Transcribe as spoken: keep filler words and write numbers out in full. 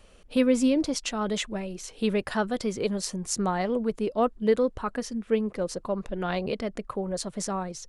He resumed his childish ways. He recovered his innocent smile, with the odd little puckers and wrinkles accompanying it at the corners of his eyes.